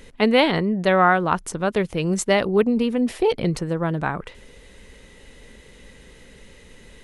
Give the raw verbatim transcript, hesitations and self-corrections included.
And then there are lots of other things that wouldn't even fit into the runabout.